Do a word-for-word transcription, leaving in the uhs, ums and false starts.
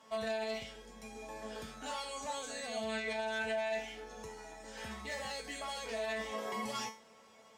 day. Love Rosie, oh my God, hey. Yeah, that be my game.